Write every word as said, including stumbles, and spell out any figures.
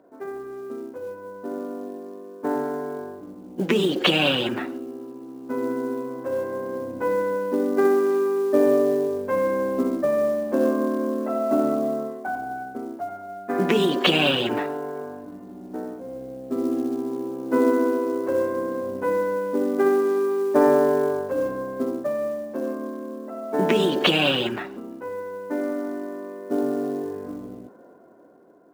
The game. The game. The game.